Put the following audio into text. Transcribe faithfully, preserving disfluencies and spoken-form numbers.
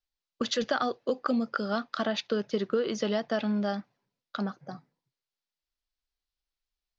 Учурда ал УКМКга караштуу тергөө изоляторунда камакта.